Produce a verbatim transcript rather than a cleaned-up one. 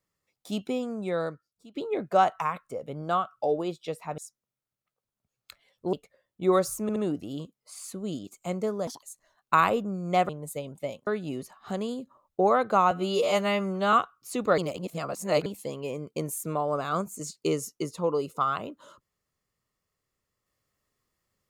keeping your keeping your gut active and not always just having like your smoothie sweet and delicious. I never do the same thing or use honey or agave, and I'm not super anything anything in, in small amounts is, is is totally fine.